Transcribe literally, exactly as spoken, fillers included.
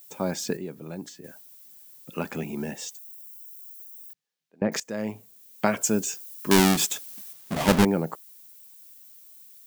entire city of Valencia, but luckily he missed. The next day, battered, bruised, and hobbling on a